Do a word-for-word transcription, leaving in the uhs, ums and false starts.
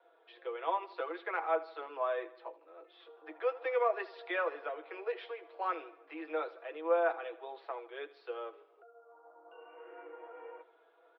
which is going on. So we're just going to add some like top notes. The good thing about this scale is that we can literally plant these notes anywhere and it will sound good. So